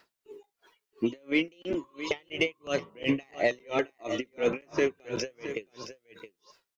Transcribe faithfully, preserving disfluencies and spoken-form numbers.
The winning candidate was Brenda Elliott of the Progressive Conservatives.